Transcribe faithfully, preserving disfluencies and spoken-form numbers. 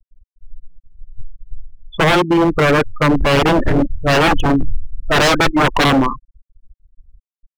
Soybean products from Tyrin and Rayogem eroded Yokohama.